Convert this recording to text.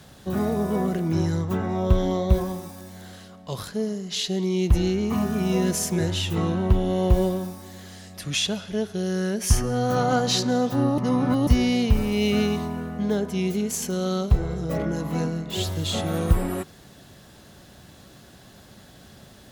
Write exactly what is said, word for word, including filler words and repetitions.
میاد آخه شنیدی اسمشو تو شهر قصه‌اش نبودی ندیدی سر نوشتشو